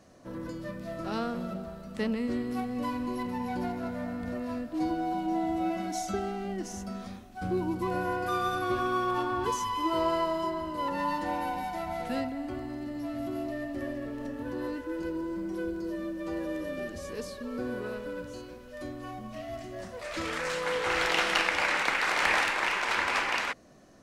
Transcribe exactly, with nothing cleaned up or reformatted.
a tenernos uvas va a tenernos uvas.